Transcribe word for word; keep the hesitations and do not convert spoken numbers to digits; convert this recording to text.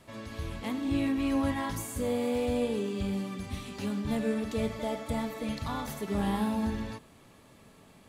And hear me when I'm saying you'll never get that damn thing off the ground.